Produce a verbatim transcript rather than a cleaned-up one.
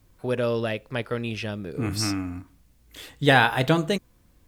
widow like Micronesia moves. Mm-hmm. Yeah, I don't think